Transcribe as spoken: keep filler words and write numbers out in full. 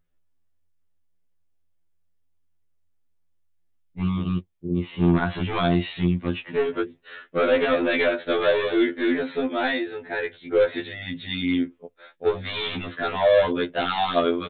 Sim, sim, sim, massa demais, sim, pode crer. Pode... Pô, legal, legal. Então, vai, eu, eu já sou mais um cara que gosta de, de ouvir música nova e tal.